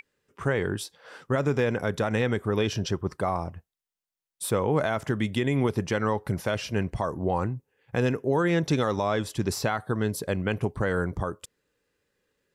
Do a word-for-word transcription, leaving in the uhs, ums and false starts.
prayers, rather than a dynamic relationship with God. So, after beginning with a general confession in part one, and then orienting our lives to the sacraments and mental prayer in part two,